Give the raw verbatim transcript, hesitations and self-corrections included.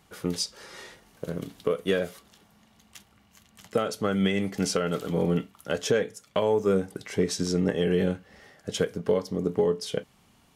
difference. Um, but yeah, that's my main concern at the moment. I checked all the, the traces in the area. I checked the bottom of the board strip.